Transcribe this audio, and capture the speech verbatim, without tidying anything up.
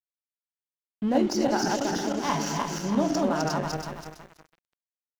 Notice that Function S is not allowed to